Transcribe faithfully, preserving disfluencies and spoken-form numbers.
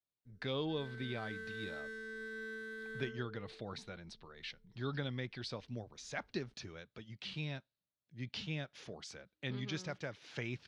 go of the idea that you're going to force that inspiration. You're going to make yourself more receptive to it, but you can't, you can't force it. And mm-hmm. you just have to have faith